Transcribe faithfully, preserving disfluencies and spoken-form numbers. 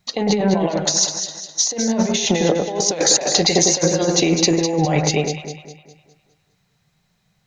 Indian monarchs, Simhavishnu also accepted his servility to the Almighty.